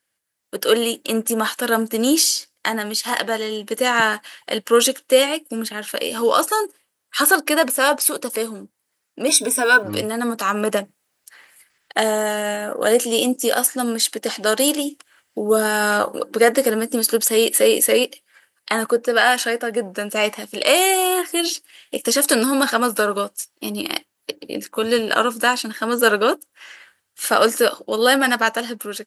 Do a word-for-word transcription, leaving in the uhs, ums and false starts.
وتقول لي انتي ما احترمتنيش، انا مش هقبل البتاع البروجكت بتاعك ومش عارفه ايه. هو اصلا حصل كده بسبب سوء تفاهم، مش بسبب مم. ان انا متعمده. آه وقالت لي انتي اصلا مش بتحضري لي، وبجد كلمتني باسلوب سيء سيء سيء. انا كنت بقى شايطه جدا ساعتها. في الاخر اكتشفت ان هما خمس درجات، يعني كل القرف ده عشان خمس درجات. فقلت والله ما انا بعتلها البروجكت.